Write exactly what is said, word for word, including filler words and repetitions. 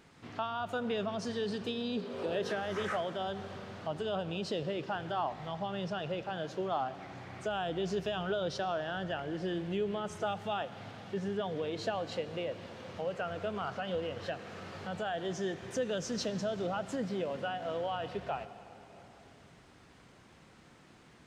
它分别的方式就是第一有 H I D 头灯，好，这个很明显可以看到，然后画面上也可以看得出来。再来就是非常热销，人家讲就是 New Mazda 五，就是这种微笑前脸，我长得跟马三有点像。那再来就是这个是前车主他自己有在额外去改。